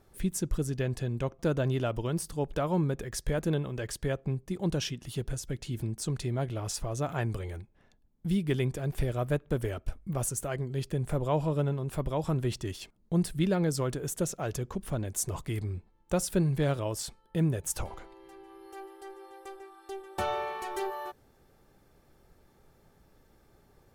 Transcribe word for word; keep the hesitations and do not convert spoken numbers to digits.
Vizepräsidentin Doktor Daniela Brönstrup darum mit Expertinnen und Experten, die unterschiedliche Perspektiven zum Thema Glasfaser einbringen. Wie gelingt ein fairer Wettbewerb? Was ist eigentlich den Verbraucherinnen und Verbrauchern wichtig? Und wie lange sollte es das alte Kupfernetz noch geben? Das finden wir heraus im Netztalk.